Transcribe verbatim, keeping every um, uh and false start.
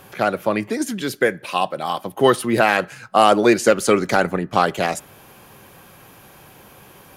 Kind of Funny. Things have just been popping off. Of course, we have uh, the latest episode of the Kind of Funny podcast.